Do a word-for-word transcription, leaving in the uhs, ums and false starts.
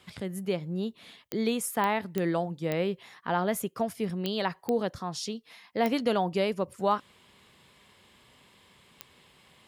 mercredi dernier, les serres de Longueuil. Alors là, c'est confirmé, la Cour a tranché. La ville de Longueuil va pouvoir